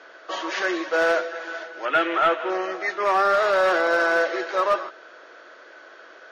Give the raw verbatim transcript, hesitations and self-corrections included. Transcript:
شيبا ولم أكن بدعائك رب